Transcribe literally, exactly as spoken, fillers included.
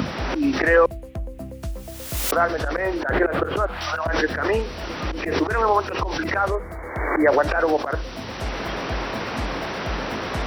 y creo darme tamén aquelas persoas que estiveron antes que a min e que estuveron en momentos complicados e aguantaron o partido.